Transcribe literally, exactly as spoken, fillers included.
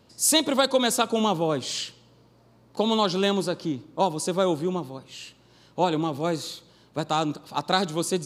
sempre vai começar com uma voz, como nós lemos aqui. Ó, oh, você vai ouvir uma voz. Olha, uma voz vai estar atrás de você